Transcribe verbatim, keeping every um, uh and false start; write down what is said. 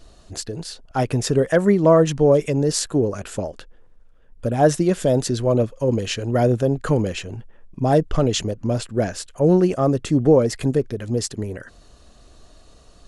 For instance, I consider every large boy in this school at fault. But as the offense is one of omission rather than commission, my punishment must rest only on the two boys convicted of misdemeanor.